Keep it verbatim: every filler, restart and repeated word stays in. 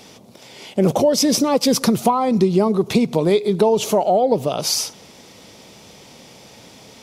And of course, it's not just confined to younger people. It, it goes for all of us.